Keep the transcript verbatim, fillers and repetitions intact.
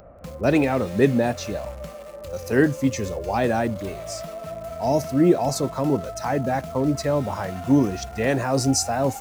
letting out a mid-match yell. The third features a wide-eyed gaze. All three also come with a tied-back ponytail behind ghoulish Danhausen-style